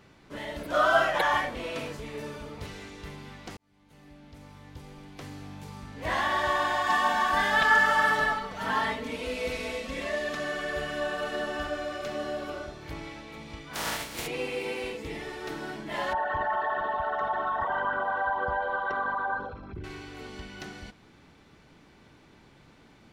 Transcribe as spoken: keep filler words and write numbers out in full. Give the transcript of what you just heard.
Lord, I need you. Now I need you. I need you now.